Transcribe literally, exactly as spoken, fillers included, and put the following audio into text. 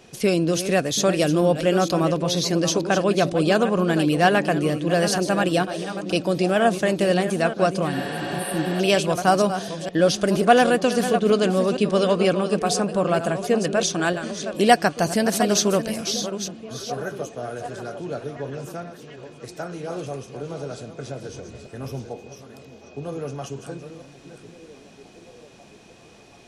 Industria de Soria. El nuevo pleno ha tomado posesión de su cargo y apoyado por unanimidad la candidatura de Santa María, que continuará al frente de la entidad cuatro años. Y ha esbozado los principales retos de futuro del nuevo equipo de gobierno, que pasan por la atracción de personal y la captación de fondos europeos. Los retos para la legislatura que hoy comienzan están ligados a los problemas de las empresas de Soria, que no son pocos. Uno de los más urgentes